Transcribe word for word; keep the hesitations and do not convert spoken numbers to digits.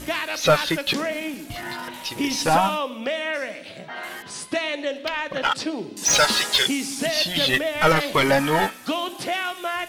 Ça fait que activer ça. Ça fait que ici j'ai à la fois l'anneau